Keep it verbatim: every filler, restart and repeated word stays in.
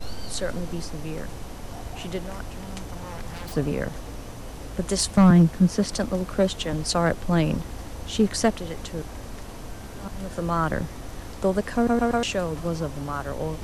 certainly be severe. She did not turn severe. But this fine, consistent little Christian saw it plain. She accepted it too. With the mater, though the courage showed was of the mater, or